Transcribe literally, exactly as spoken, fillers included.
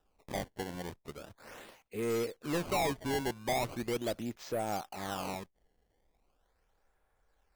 mettere molto bene. E lo sai che le basi della pizza uh,